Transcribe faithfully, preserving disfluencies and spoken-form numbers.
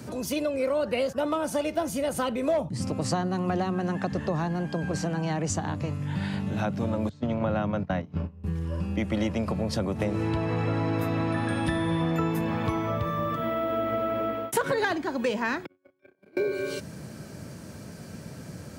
kung sinong Herodes ng mga salitang sinasabi mo. Gusto ko sanang malaman ang katotohanan tungkol sa nangyari sa akin. Lahat po ng gusto niyong malaman, Tay, pipilitin ko pong sagutin. Saan ka nagaling kagabi, ha?